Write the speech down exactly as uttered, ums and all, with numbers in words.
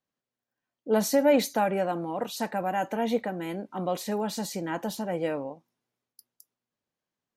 La seva història d'amor s'acabarà tràgicament amb el seu assassinat a Sarajevo.